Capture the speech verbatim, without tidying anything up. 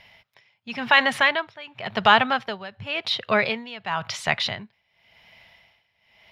You can find the sign-up link at the bottom of the webpage or in the About section.